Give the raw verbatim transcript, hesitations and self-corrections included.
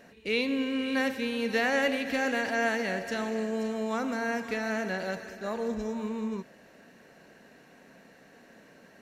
إن في ذلك لآية وما كان أكثرهم